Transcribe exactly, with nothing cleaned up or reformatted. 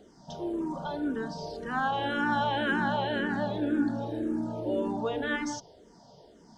to understand. For when I